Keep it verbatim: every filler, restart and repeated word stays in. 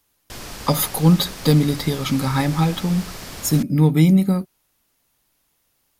Aufgrund der militärischen Geheimhaltung sind nur wenige